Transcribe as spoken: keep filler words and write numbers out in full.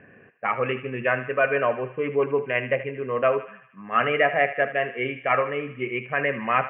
তাহলে কিন্তু জানতে পারবেন। অবশ্যই বলবো প্ল্যানটা কিন্তু নো ডাউট মানে রাখা একটা প্ল্যান, এই কারণেই যে এখানে মাত্র